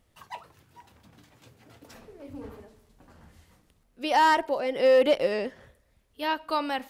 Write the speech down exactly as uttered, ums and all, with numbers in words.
Vi är på en öde ö. Jag kommer